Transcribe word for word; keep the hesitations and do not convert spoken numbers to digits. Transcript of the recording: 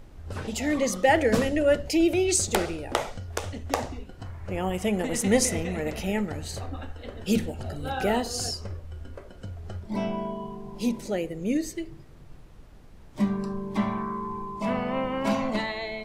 He turned his bedroom into a T V studio. The only thing that was missing were the cameras. He'd welcome the guests. He'd play the music.